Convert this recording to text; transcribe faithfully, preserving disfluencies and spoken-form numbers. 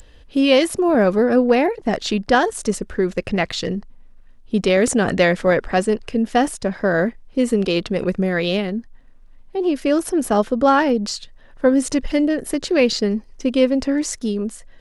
He is, moreover, aware that she does disapprove the connection. He dares not, therefore, at present confess to her his engagement with Marianne, and he feels himself obliged, from his dependent situation, to give into her schemes,